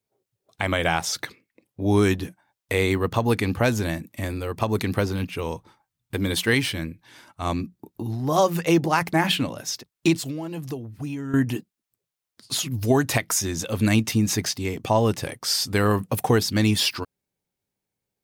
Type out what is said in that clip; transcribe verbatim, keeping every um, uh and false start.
I might ask, would a Republican president and the Republican presidential administration um, love a black nationalist? It's one of the weird vortexes of nineteen sixty-eight politics. There are, of course, many strange